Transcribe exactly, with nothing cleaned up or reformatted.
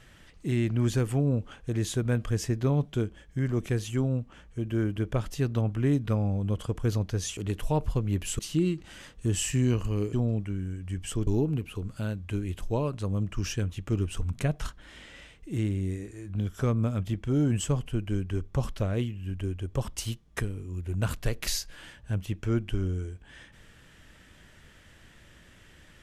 Et nous avons, les semaines précédentes, eu l'occasion de, de partir d'emblée dans notre présentation des trois premiers psautiers sur du, du psaume, les psaumes un, deux et trois. Nous avons même touché un petit peu le psaume quatre. Et comme un petit peu une sorte de, de portail, de, de, de portique ou de narthex, un petit peu de...